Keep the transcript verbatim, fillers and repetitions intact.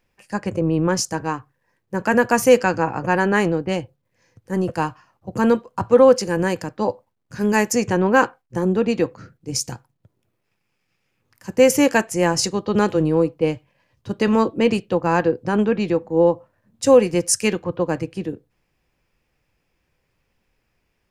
かけてみましたが、なかなか成果が上がらないので、何か他のアプローチがないかと考えついたのが段取り力でした。家庭生活や仕事などにおいて、とてもメリットがある段取り力を調理でつけることができる